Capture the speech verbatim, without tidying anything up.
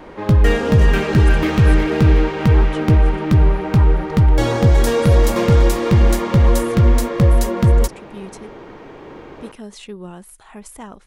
Because she was herself.